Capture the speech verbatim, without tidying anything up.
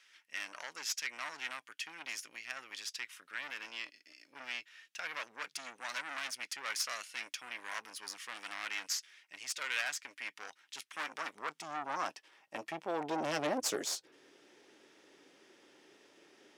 and all this technology and opportunities that we have that we just take for granted. And you, when we talk about what do you want, that reminds me too, I saw a thing, Tony Robbins was in front of an audience, and he started asking people, just point blank, what do you want? And people didn't have answers.